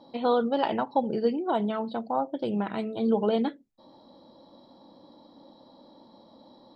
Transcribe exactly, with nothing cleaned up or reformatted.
hơn, với lại nó không bị dính vào nhau trong quá quá trình mà anh anh luộc lên á.